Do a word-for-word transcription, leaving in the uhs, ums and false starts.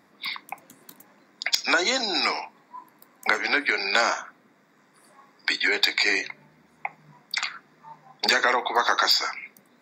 naye nno nga bino byonna bijweteke njagala okubakakasa